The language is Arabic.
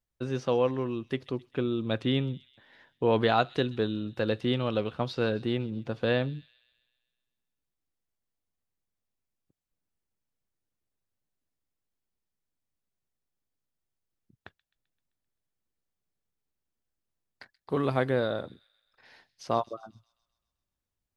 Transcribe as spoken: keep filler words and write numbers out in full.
عايز يصور له التيك توك المتين وهو بيعتل بالتلاتين ولا بالخمسة وتلاتين، انت فاهم. كل حاجة صعبة.